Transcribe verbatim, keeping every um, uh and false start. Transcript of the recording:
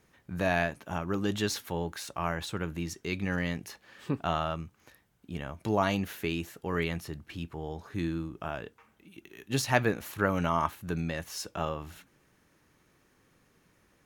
that uh, religious folks are sort of these ignorant, um, you know, blind faith-oriented people who uh, just haven't thrown off the myths of